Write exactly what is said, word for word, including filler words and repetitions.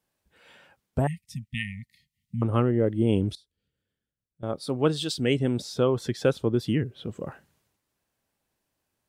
back-to-back hundred-yard games. Uh, so what has just made him so successful this year so far?